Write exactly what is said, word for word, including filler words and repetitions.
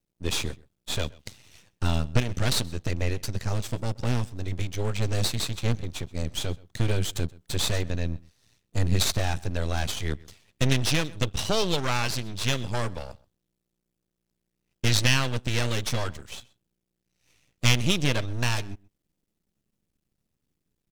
this year. So, uh, but impressive that they made it to the college football playoff and then he beat Georgia in the S E C championship game. So kudos to, to Saban and, and his staff in their last year. And then Jim, the polarizing Jim Harbaugh is now with the L A Chargers. And he did a mag